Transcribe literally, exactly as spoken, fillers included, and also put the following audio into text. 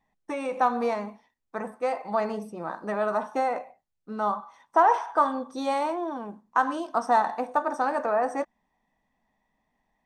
Sí, también, pero es que buenísima, de verdad es que no. ¿Sabes con quién? A mí, o sea, esta persona que te voy a decir